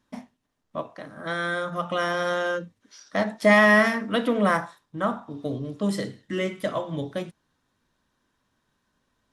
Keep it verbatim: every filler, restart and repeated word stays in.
hoặc cả à, hoặc là Gacha. Nói chung là nó cũng tôi sẽ lên cho ông một cái